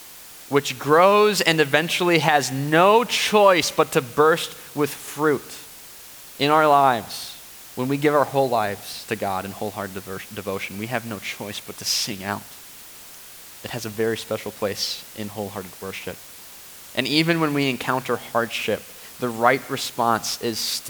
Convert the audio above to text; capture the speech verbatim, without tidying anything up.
which grows and eventually has no choice but to burst with fruit in our lives. When we give our whole lives to God in wholehearted devotion, we have no choice but to sing out. It has a very special place in wholehearted worship. And even when we encounter hardship, the right response is still